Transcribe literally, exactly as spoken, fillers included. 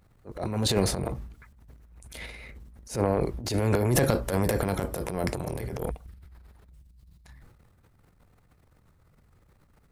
あのもちろんそのその自分が産みたかった産みたくなかったってのもあると思うんだけど、